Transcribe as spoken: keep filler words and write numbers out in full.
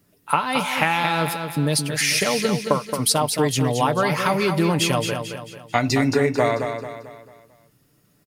I have Mister Sheldon Burke from South Regional Library. How are you doing, Sheldon? I'm doing great, Bob.